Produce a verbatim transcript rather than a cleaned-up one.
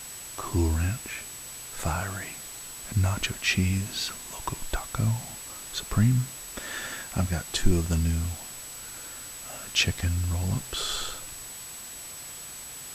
Cool Ranch, Fiery, Nacho Cheese, Loco Taco, Supreme. I've got two of the new uh, chicken roll-ups.